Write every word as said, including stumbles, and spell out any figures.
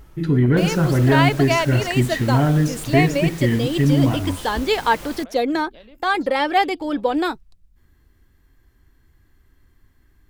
diversas variantes trascrizionales de este gen en humanos. ਇੱਕ ਸਾਂਝੇ auto 'ਚ ਚੜ੍ਹਨਾ ਤਾਂ ਡਰਾਈਵਰਾਂ ਦੇ ਕੋਲ ਬੌਨਾ